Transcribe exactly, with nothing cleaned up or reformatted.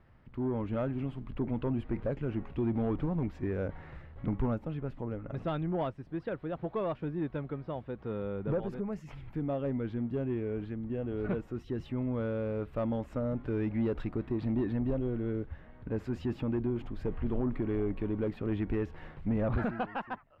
Plutôt, en général, les gens sont plutôt contents du spectacle. J'ai plutôt des bons retours, donc c'est euh, donc pour l'instant, j'ai pas ce problème-là. Mais c'est un humour assez spécial. Faut dire pourquoi avoir choisi des thèmes comme ça en fait. Euh, bah parce que moi, c'est ce qui me fait marrer. Moi, j'aime bien les, euh, j'aime bien l'association euh, femme enceinte, euh, aiguille à tricoter. J'aime bien, j'aime bien le, le l'association des deux. Je trouve ça plus drôle que, le, que les blagues sur les G P S. Mais après, c'est